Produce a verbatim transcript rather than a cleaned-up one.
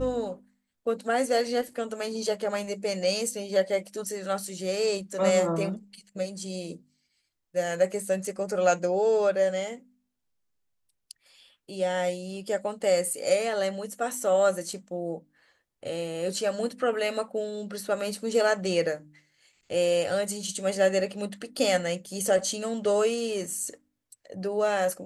quanto mais velho a gente vai ficando também, a gente já quer uma independência, a gente já quer que tudo seja do nosso jeito, né? Tem um Aham. pouquinho também de, da, da questão de ser controladora, né? E aí, o que acontece? Ela é muito espaçosa, tipo, é, eu tinha muito problema com, principalmente com geladeira. É, antes a gente tinha uma geladeira aqui muito pequena, e que só tinham dois, duas,